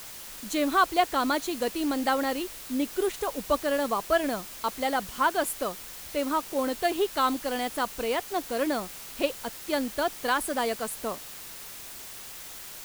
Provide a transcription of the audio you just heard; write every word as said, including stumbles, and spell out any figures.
जेव्हा आपल्या कामाची गती मंदावणारी निकृष्ट उपकरणं वापरणं आपल्याला भाग असतं, तेव्हा कोणतंही काम करण्याचा प्रयत्न करणं हे अत्यंत त्रासदायक असतं.